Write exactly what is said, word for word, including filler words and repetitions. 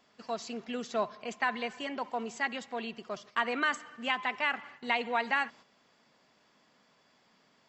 incluso estableciendo comisarios políticos, además de atacar la igualdad.